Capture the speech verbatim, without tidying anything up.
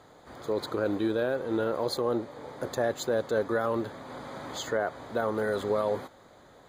So let's go ahead and do that, and uh, also attach that uh, ground strap down there as well.